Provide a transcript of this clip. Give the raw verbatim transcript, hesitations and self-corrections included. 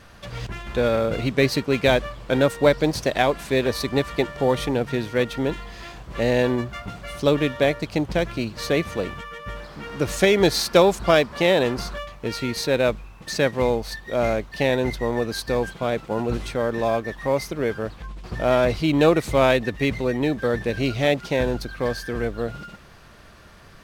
Uh, he basically got enough weapons to outfit a significant portion of his regiment and floated back to Kentucky safely. The famous stovepipe cannons is he set up several uh, cannons, one with a stovepipe, one with a charred log, across the river. Uh, he notified the people in Newburgh that he had cannons across the river.